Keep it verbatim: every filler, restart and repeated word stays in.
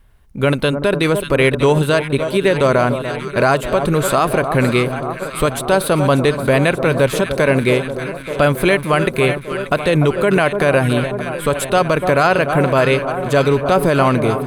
ਗਣਤੰਤਰ ਦਿਵਸ ਪਰੇਡ ਦੋ ਹਜ਼ਾਰ ਇੱਕੀ ਦੇ ਦੌਰਾਨ ਰਾਜਪਥ ਨੂੰ ਸਾਫ਼ ਰੱਖਣਗੇ, ਸਵੱਛਤਾ ਸੰਬੰਧਿਤ ਬੈਨਰ ਪ੍ਰਦਰਸ਼ਤ ਕਰਨਗੇ, ਪੰਫਲੇਟ ਵੰਡ ਕੇ ਅਤੇ ਨੁੱਕੜ ਨਾਟਕਾਂ ਰਾਹੀਂ ਸਵੱਛਤਾ ਬਰਕਰਾਰ ਰੱਖਣ ਬਾਰੇ ਜਾਗਰੂਕਤਾ ਫੈਲਾਉਣਗੇ।